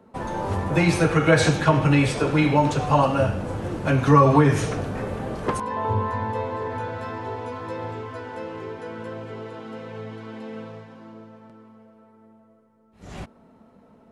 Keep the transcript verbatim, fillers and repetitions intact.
These are the progressive companies that we want to partner and grow with.